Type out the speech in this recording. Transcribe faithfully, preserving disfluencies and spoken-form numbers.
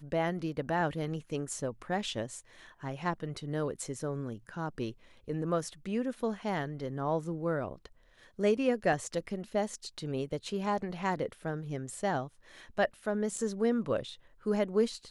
bandied about anything so precious. I happen to know it's his only copy, in the most beautiful hand in all the world. Lady Augusta confessed to me that she hadn't had it from himself, but from Missus Wimbush, who had wished